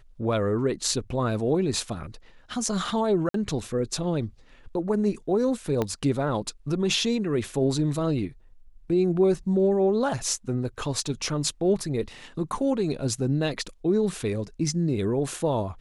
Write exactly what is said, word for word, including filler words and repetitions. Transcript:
where a rich supply of oil is found, has a high rental for a time, but when the oil fields give out, the machinery falls in value, being worth more or less than the cost of transporting it, according as the next oil field is near or far.